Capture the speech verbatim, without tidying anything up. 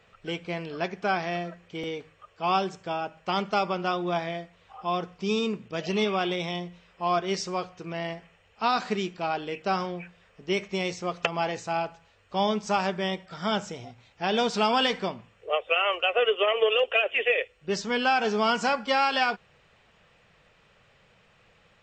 लेकिन लगता है कि कॉल्स का तांता बंधा हुआ है और तीन बजने वाले हैं और इस वक्त मैं आखिरी कॉल लेता हूं। देखते हैं इस वक्त हमारे साथ कौन साहब हैं, कहां से हैं। हेलो, अस्सलाम वालेकुम। डॉक्टर रिजवान बोल रहा हूँ कराची से। बिस्मिल्लाह रिजवान साहब, क्या हाल है आप?